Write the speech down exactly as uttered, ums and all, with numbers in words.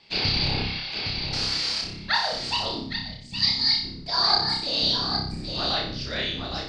I like train, I like